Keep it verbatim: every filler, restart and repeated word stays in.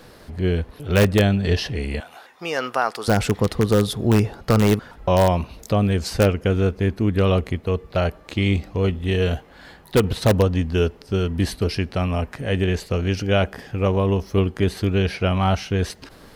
legyen és éljen. Milyen változásokat hoz az új tanév? A tanév szerkezetét úgy alakították ki, hogy több szabadidőt biztosítanak egyrészt a vizsgákra való fölkészülésre, másrészt